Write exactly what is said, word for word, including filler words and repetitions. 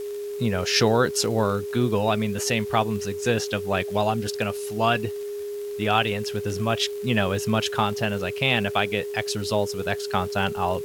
you know, Shorts or Google, I mean, the same problems exist of like, well, I'm just going to flood the audience with as much, you know, as much content as I can. If I get X results with X content, I'll